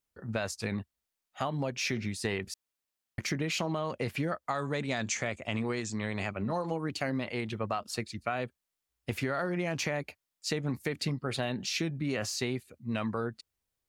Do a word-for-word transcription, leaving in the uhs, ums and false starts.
investing, how much should you save? A traditional amount, if you're already on track anyways, and you're going to have a normal retirement age of about sixty-five, if you're already on track, saving fifteen percent should be a safe number.